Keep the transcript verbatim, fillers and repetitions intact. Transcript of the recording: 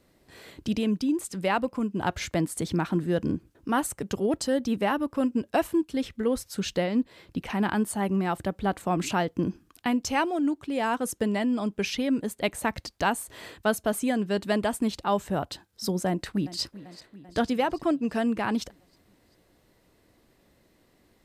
die dem Dienst Werbekunden abspenstig machen würden. Musk drohte, die Werbekunden öffentlich bloßzustellen, die keine Anzeigen mehr auf der Plattform schalten. Ein thermonukleares Benennen und Beschämen ist exakt das, was passieren wird, wenn das nicht aufhört, so sein Tweet. Doch die Werbekunden können gar nicht